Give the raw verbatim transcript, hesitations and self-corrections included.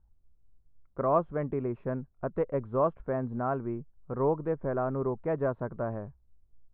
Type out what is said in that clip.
Cross ventilation ਅਤੇ exhaust fans ਨਾਲ ਵੀ ਰੋਗ ਦੇ ਫੈਲਾਅ ਨੂੰ ਰੋਕਿਆ ਜਾ ਸਕਦਾ ਹੈ।